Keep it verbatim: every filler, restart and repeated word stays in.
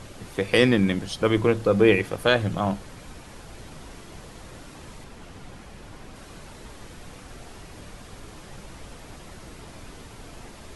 في حين ان مش ده بيكون الطبيعي، ففاهم اه.